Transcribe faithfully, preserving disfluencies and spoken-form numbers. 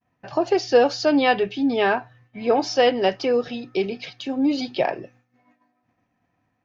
La professeure Sonia de Pignat lui enseigne la théorie et l'écriture musicale.